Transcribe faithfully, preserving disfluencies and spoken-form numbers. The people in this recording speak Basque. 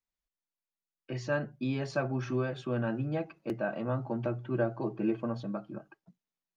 Esan iezaguzue zuen adinak eta eman kontakturako telefono zenbaki bat.